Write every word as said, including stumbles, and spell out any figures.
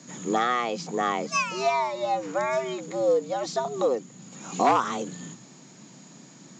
Nice, nice. Yeah, yeah, very good. You're so good. Oh, I